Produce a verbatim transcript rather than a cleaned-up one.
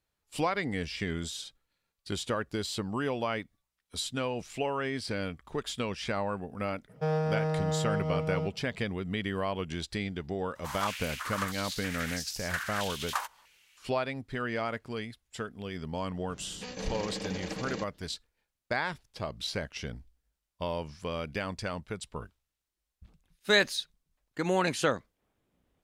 flooding issues. To start this, some real light snow flurries and quick snow shower, but we're not that concerned about that. We'll check in with meteorologist Dean DeVore about that coming up in our next half hour. But flooding periodically, certainly the Mon Wharf's closed, and you've heard about this bathtub section of uh, downtown Pittsburgh. Fitz, good morning, sir.